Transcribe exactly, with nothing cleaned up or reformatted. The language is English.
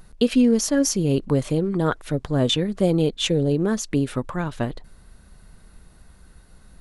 If you associate with him not for pleasure, then it surely must be for profit.